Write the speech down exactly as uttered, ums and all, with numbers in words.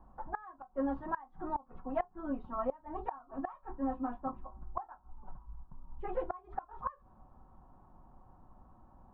Знаю, как ты нажимаешь кнопочку, я слышала, я замечала. Знаешь, как ты нажимаешь кнопочку? Вот так. Чуть-чуть водичка происходит.